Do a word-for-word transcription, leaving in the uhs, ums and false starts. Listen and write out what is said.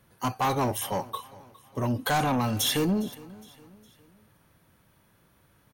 Apaga el foc, però encara l'encén.